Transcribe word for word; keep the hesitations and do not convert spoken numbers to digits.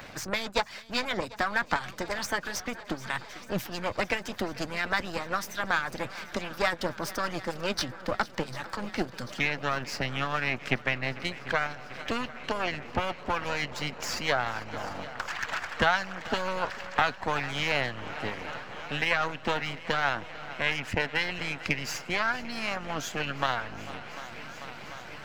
Media viene letta una parte della Sacra Scrittura. Infine la gratitudine a Maria, nostra Madre, per il viaggio apostolico in Egitto appena compiuto. Chiedo al Signore che benedica tutto il popolo egiziano, tanto accogliente, le autorità e i fedeli cristiani e musulmani.